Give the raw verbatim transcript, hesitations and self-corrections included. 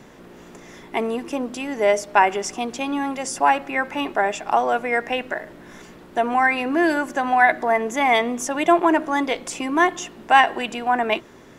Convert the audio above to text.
And you can do this by just continuing to swipe your paintbrush all over your paper. The more you move, the more it blends in, so we don't want to blend it too much, but we do want to make